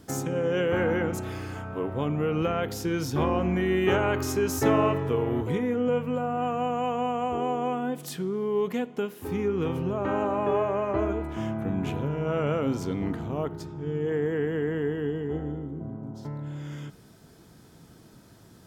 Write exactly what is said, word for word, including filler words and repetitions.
sails, where one relaxes on the axis of the wheel of life to get the feel of life from jazz and cocktails.